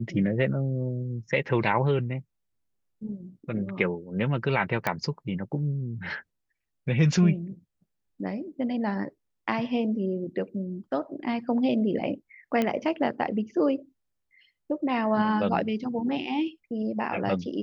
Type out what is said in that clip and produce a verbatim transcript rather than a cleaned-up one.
thì nó sẽ nó sẽ thấu đáo hơn đấy. Ừ, Còn đúng rồi. kiểu nếu mà cứ làm theo cảm xúc thì nó cũng nó hên Ừ. xui. Đấy cho nên là ai hên thì được tốt, ai không hên thì lại quay lại trách là tại mình xui. Lúc nào Dạ à, gọi vâng. về cho bố mẹ ấy, thì bảo Dạ là vâng. chị